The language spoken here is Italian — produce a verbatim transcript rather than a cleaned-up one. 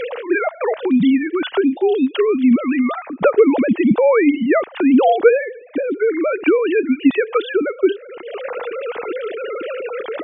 approfondire questo incontro di Marilyn da quel momento in poi gli altri nove per la gioia di chi si appassiona a questo.